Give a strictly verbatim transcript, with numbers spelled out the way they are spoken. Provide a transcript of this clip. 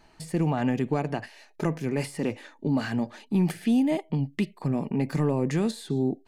l'essere umano e riguarda proprio l'essere umano. Infine un piccolo necrologio su